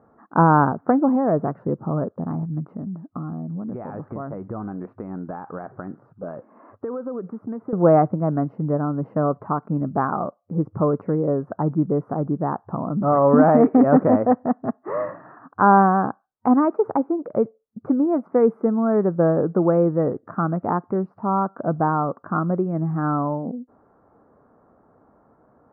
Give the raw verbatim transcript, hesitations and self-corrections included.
Uh, Frank O'Hara is actually a poet that I have mentioned on Wonderful before. Yeah, I was going to say, don't understand that reference, but... There was a dismissive way, I think I mentioned it on the show, of talking about his poetry as I do this, I do that poems. Oh, right. Yeah, okay. uh, and I just, I think, it, to me, it's very similar to the, the way that comic actors talk about comedy and how...